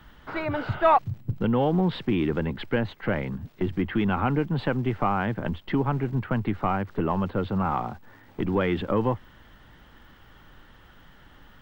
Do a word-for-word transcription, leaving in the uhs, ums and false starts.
Seaman, stop! The normal speed of an express train is between one hundred seventy-five and two hundred twenty-five kilometers an hour. It weighs over